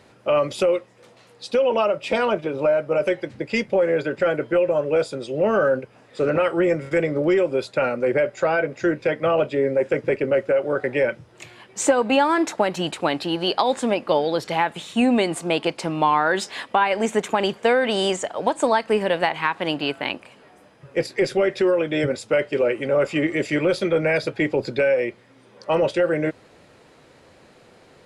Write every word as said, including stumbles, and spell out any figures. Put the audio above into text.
Um, so still a lot of challenges, lad, but I think the, the key point is they're trying to build on lessons learned, so they're not reinventing the wheel this time. They have tried and true technology, and they think they can make that work again. So beyond twenty twenty, the ultimate goal is to have humans make it to Mars by at least the twenty thirties. What's the likelihood of that happening, do you think? It's, it's way too early to even speculate. You know, if you, if you listen to NASA people today, almost every new